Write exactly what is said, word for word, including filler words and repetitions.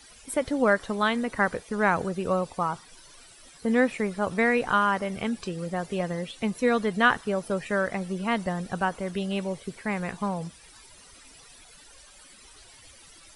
He set to work to line the carpet throughout with the oilcloth. The nursery felt very odd and empty without the others, and Cyril did not feel so sure as he had done about their being able to cram it home.